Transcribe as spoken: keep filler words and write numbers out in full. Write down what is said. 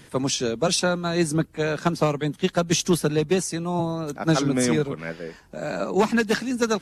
فمش برشا، ما يلزمك خمسة وأربعين دقيقه باش توصل لاباس، انه تنجم تصير. واحنا داخلين زاد